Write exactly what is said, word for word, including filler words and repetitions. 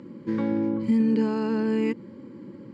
And I